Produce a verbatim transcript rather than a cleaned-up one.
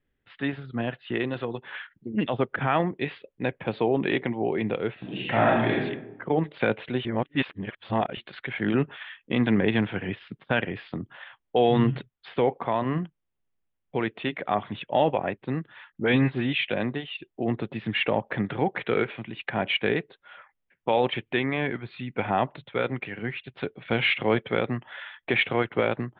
dieses März, jenes, oder? Also kaum ist eine Person irgendwo in der Öffentlichkeit, wird sie grundsätzlich, immer habe ich das Gefühl, in den Medien verrissen, zerrissen. Und mhm. so kann Politik auch nicht arbeiten, wenn sie ständig unter diesem starken Druck der Öffentlichkeit steht, falsche Dinge über sie behauptet werden, Gerüchte verstreut werden, gestreut werden